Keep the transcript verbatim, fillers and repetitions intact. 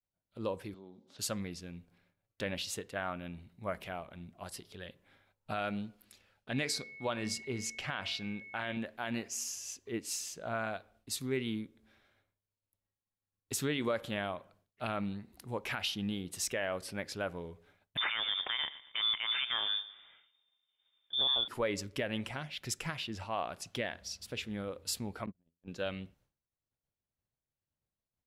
a lot of people, for some reason, don't actually sit down and work out and articulate. Um, and next one is is cash, and and and it's it's uh, it's really it's really working out um, what cash you need to scale to the next level. Ways of getting cash, because cash is hard to get, especially when you're a small company. And um,